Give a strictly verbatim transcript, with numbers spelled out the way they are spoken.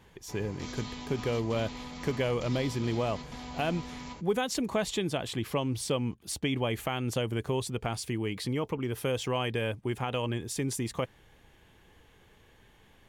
It's, um, it could could go uh, could go amazingly well. Um, we've had some questions actually from some Speedway fans over the course of the past few weeks, and you're probably the first rider we've had on since these questions.